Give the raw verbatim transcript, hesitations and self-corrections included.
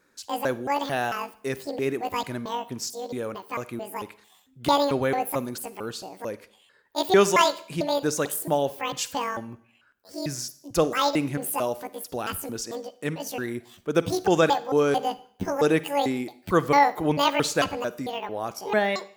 as I would have if he made it with like an American studio and it felt like he was like getting away with something subversive. Like, it feels like he made this like small French film. He's delighting himself with this blasphemous imagery, but the people that it would politically provoke will never step at the theater to watch it. Right.